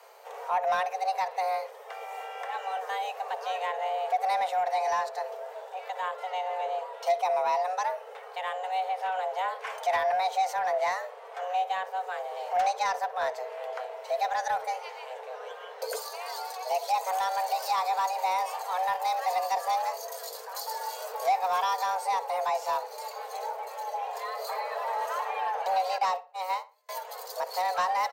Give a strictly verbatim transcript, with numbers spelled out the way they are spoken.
और डिमांड कितनी करते हैं? बोलता है एक पच्चीस कर रहे हैं। कितने में छोड़ देंगे लास्ट? एक दस दे दूंगा जी। ठीक है, मोबाइल नंबर चौरानवे छः सौ उनंजा चौरानवे छः सौ उनंजा उन्नीस चार सौ पाँच जी उन्नीस चार सौ पाँच। ठीक है ब्रदर, ओके। देखिए खन्ना मंडी की आगे वाली भैंस, ऑनर नेम देवेंद्र सिंह, ये गवारा गांव से आते हैं भाई साहब। नीली डाल में है, मत्थे में बाल है,